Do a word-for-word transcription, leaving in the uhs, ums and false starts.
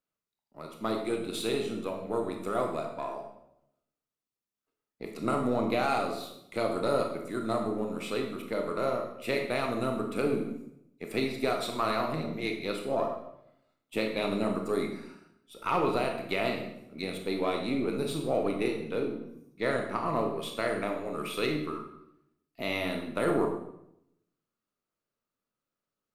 Let's make good decisions on where we throw that ball. If the number one guy's covered up, if your number one receiver's covered up, check down to number two. If he's got somebody on him, yeah, guess what? Check down to number three. So I was at the game against B Y U, and this is what we didn't do. Garantano was staring down one receiver, and there were